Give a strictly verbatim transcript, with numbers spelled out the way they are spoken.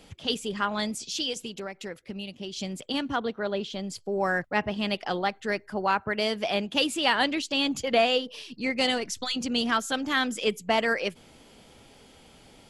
Casey Hollins. She is the Director of Communications and Public Relations for Rappahannock Electric Cooperative. And Casey, I understand today you're going to explain to me how sometimes it's better if